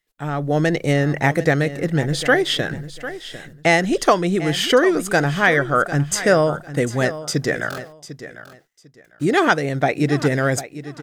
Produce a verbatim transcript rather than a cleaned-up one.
Uh, woman in uh, academic in administration. administration. And he told me he was and sure he was going to hire her until they went to dinner. You know how they invite you to dinner as